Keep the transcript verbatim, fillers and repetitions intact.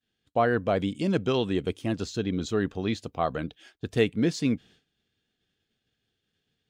inspired by the inability of the Kansas City, Missouri Police Department to take missing